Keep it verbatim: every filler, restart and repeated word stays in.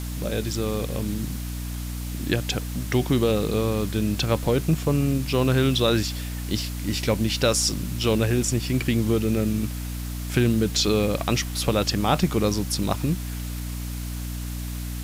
war ja diese ähm, ja, Doku über äh, den Therapeuten von Jonah Hill und so. Also ich, ich, ich glaube nicht, dass Jonah Hill es nicht hinkriegen würde, einen Film mit äh, anspruchsvoller Thematik oder so zu machen.